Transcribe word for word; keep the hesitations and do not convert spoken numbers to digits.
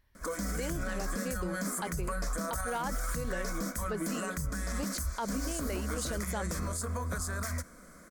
ਦਿਲ ਧੜਕਨੇ ਦੋ ਅਤੇ ਅਪਰਾਧ ਥ੍ਰਿਲਰ ਵਜ਼ੀਰ ਵਿੱਚ ਅਭਿਨੇ ਲਈ ਪ੍ਰਸ਼ੰਸਾ ਮਿਲੀ।